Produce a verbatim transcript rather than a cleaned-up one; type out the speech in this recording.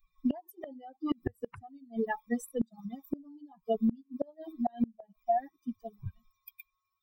Grazie alle ottime prestazioni nella pre-stagione fu nominato middle linebacker titolare.